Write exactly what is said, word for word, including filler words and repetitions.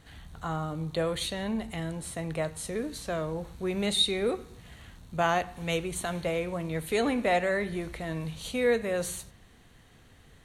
um, Doshin and Sengetsu. So we miss you, but maybe someday when you're feeling better, you can hear this